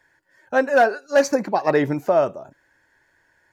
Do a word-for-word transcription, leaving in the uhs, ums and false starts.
And uh, let's think about that even further.